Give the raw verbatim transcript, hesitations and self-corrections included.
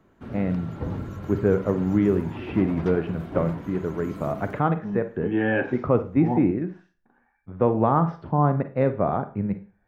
and with a, a really shitty version of Don't Fear the Reaper. I can't accept it yes. because this oh. is the last time ever in the